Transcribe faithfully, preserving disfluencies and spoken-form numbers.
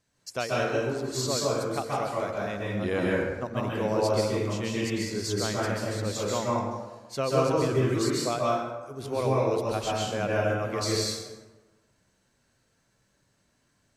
State level was so, so cutthroat back then. Yeah. Yeah. Not many guys getting opportunities because the Australian team was so strong. So it was a bit of a risk, but it was what I was passionate about, and I guess